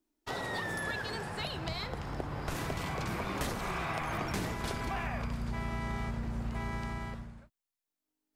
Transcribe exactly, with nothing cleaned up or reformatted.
That's freaking insane, man!